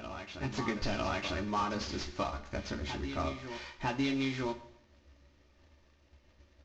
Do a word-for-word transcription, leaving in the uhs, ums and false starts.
Actually, that's a good title, actually. Modest as fuck. That's what it should be called. Had the unusual